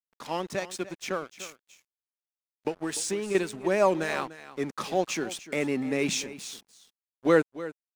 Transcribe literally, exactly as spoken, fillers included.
context of the church, but we're seeing it as well now in cultures and in nations, where